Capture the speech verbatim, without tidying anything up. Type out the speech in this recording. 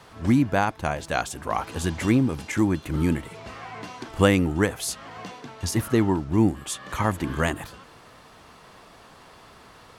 rebaptized acid rock as a dream of Druid community, playing riffs as if they were runes carved in granite.